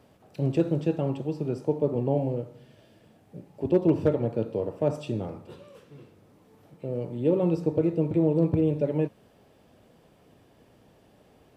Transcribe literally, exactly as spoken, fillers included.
încet, încet am început să descoper un om cu totul fermecător, fascinant. Eu l-am descoperit în primul rând prin intermediul